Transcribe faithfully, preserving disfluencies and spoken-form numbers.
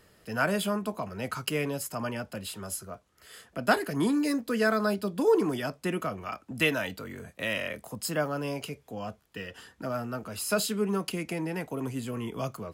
で、ナレーションとかもね、掛け合いのやつたまにあったりしますが、誰か人間とやらないとどうにもやってる感が出ないという、えー、こちらがね、結構あって、だからなんか久しぶりの経験でね、これも非常にワクワ